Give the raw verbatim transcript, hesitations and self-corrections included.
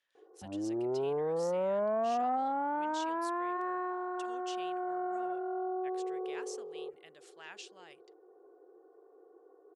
such as a container of sand, shovel, windshield scraper, tow chain or rope, extra gasoline, and a flashlight.